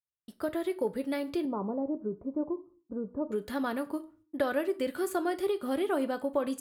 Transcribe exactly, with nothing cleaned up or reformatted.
ନିକଟରେ Covid nineteen ମାମଲାରେ ବୃଦ୍ଧି ଯୋଗୁଁ ବୃଦ୍ଧ ବୃଦ୍ଧାମାନଙ୍କୁ ଡରରେ ଦୀର୍ଘ ସମୟ ଧରି ଘରେ ରହିବାକୁ ପଡ଼ିଛି।